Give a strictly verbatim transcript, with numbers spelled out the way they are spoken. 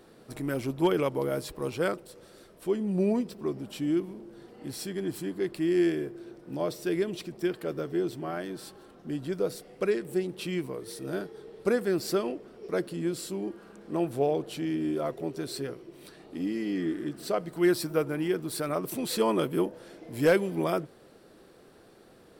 que me ajudou a elaborar esse projeto, foi muito produtivo e significa que nós teremos que ter cada vez mais medidas preventivas, né? Prevenção para que isso não volte a acontecer. E sabe que a cidadania do Senado funciona, viu? Vieram lá